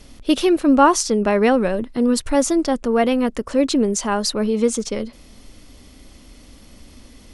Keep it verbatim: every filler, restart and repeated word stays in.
He came from Boston by railroad and was present at the wedding at the clergyman's house where he visited.